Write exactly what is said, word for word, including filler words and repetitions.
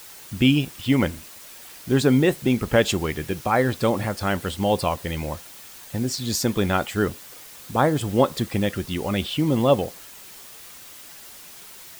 Be human. There's a myth being perpetuated that buyers don't have time for small talk anymore, and this is just simply not true. Buyers want to connect with you on a human level.